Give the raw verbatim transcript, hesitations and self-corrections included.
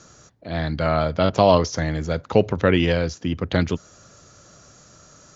And uh, that's all I was saying, is that Cole Perfetti has the potential